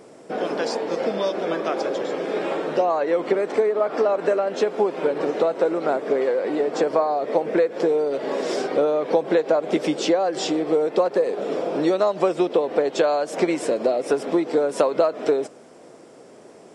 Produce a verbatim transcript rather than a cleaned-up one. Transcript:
Contest, cum comentați acest lucru? Da, eu cred că era clar de la început pentru toată lumea că e, e ceva complet, complet artificial și toate... Eu n-am văzut-o pe cea scrisă, dar să spui că s-au dat...